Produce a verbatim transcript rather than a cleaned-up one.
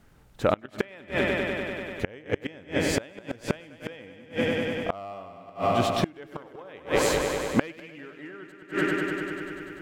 to understand Him. Okay, again, saying the same thing, um, just two different ways. Making your ears